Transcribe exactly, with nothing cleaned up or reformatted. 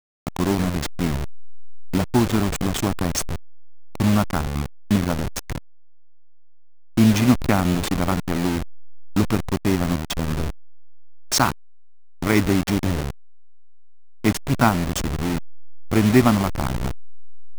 corona di spine, la posero sulla sua testa, con una canna nella destra. Inginocchiandosi davanti a lui, lo percuotevano dicendo: «Sa, re dei Giudei!» E sputandosi di lui, prendevano la canna,